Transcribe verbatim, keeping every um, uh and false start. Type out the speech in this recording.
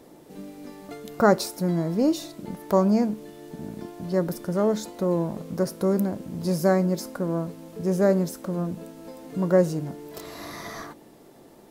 качественная вещь, вполне, я бы сказала, что достойна дизайнерского, дизайнерского магазина.